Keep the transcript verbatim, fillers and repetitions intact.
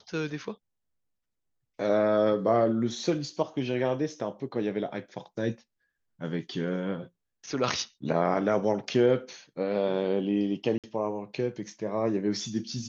euh, des fois? Euh, bah, le seul e-sport que j'ai regardé, c'était un peu quand il y avait la hype Fortnite, avec euh, Solari. la, la World Cup, euh, les, les qualifs pour la World Cup, et cetera. Il y avait aussi des petits